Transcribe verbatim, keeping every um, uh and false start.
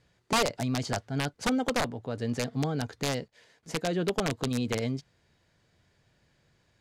でいまいちだったな、そんなことは僕は全然思わなくて、世界中どこの国で演じ